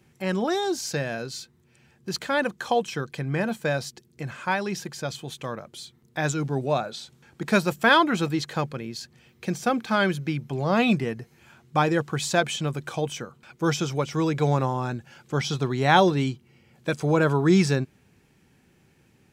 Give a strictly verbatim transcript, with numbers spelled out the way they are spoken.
And Liz says this kind of culture can manifest in highly successful startups, as Uber was, because the founders of these companies can sometimes be blinded by their perception of the culture versus what's really going on versus the reality that for whatever reason